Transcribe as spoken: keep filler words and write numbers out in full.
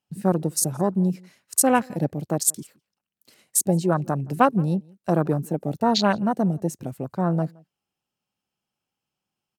Fordów Zachodnich w celach reporterskich. Spędziłam tam dwa dni, robiąc reportaże na tematy spraw lokalnych